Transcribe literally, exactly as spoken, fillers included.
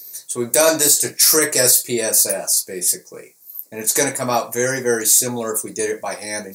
So we've done this to trick S P S S, basically. And it's going to come out very, very similar if we did it by hand.